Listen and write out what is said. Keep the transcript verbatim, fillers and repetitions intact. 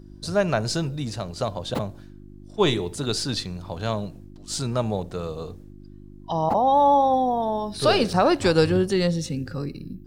是在男生的立场上，好像会有这个事情，好像不是那么的哦，所以才会觉得就是这件事情可以